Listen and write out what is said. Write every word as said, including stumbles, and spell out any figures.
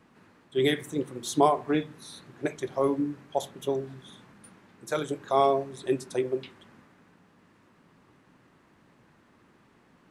doing everything from smart grids, connected home, hospitals, intelligent cars, entertainment.